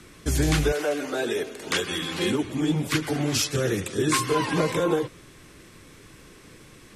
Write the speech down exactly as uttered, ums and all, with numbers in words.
فين ده انا الملك نادي الملوك مين فيكم مشترك اثبت مكانك